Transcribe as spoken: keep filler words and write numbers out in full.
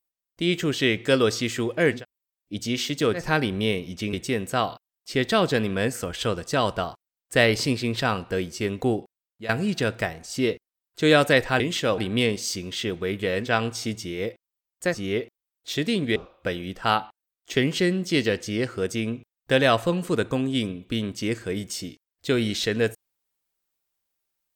第一处是哥罗西书二章以及十九，在它里面已经建造，且照着你们所受的教导，在信心上得以坚固，洋溢着感谢，就要在他人手里面行事为人。章七节，在节持定原本于他，全身借着结合经得了丰富的供应，并结合一起，就以神的